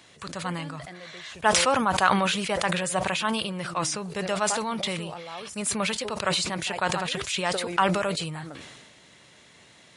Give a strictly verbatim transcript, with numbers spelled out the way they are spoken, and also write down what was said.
deputowanego. Platforma ta umożliwia także zapraszanie innych osób, by do Was dołączyli, więc możecie poprosić na przykład Waszych przyjaciół albo rodzinę.